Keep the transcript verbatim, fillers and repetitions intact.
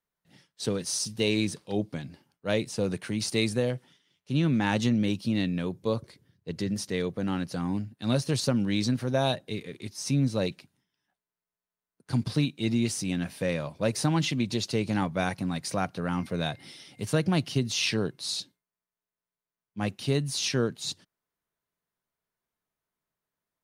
so it stays open, right? So the crease stays there. Can you imagine making a notebook that didn't stay open on its own? Unless there's some reason for that, it, it seems like complete idiocy and a fail. Like someone should be just taken out back and like slapped around for that. It's like my kids' shirts. My kids' shirts